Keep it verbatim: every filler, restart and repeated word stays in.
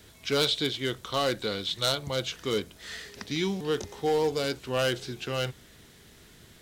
just as your car does, not much good. Do you recall that drive to join